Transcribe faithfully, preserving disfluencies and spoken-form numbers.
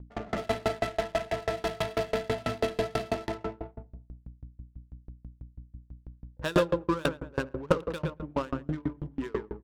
Hello friends and welcome to my new video.